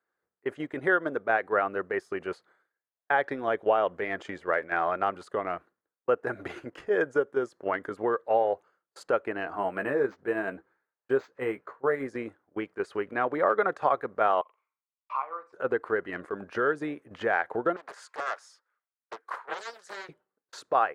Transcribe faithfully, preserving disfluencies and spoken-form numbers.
if you can hear them in the background, they're basically just acting like wild banshees right now, and I'm just going to let them be kids at this point because we're all stuck in at home, and it has been just a crazy week this week. Now, we are going to talk about Pirates of the Caribbean from Jersey Jack. We're going to discuss the crazy spike